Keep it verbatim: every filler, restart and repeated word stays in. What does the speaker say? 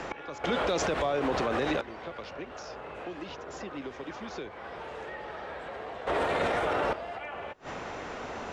Etwas Glück, dass der Ball Motovanelli an den Körper springt und nicht Cirillo vor die Füße.